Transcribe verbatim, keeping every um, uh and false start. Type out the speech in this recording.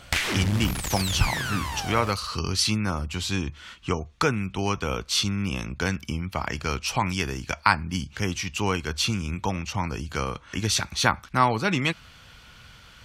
引领风潮日，主要的核心呢，就是有更多的青年跟银发一个创业的一个案例，可以去做一个青银共创的一个一个想象。那我在里面